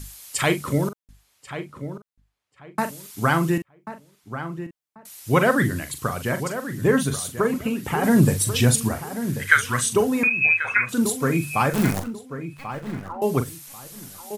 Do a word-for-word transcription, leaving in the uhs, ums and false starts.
tight corner, tight corner, tight corner, rounded, rounded. Whatever your next project, whatever your there's a project, spray paint pattern that's just right. Because Rust-Oleum Custom Spray five in one. Spray five in one with